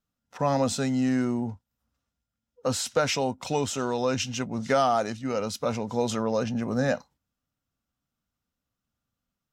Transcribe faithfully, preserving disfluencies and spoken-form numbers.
promising you a special, closer relationship with God if you had a special, closer relationship with him.